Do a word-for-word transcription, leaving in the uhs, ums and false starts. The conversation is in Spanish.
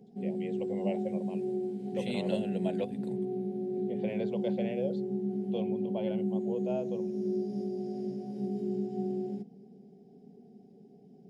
que a mí es lo que me parece normal. Lo sí, no, es lo más lógico. Que generes lo que generes, todo el mundo pague la misma cuota, todo el mundo.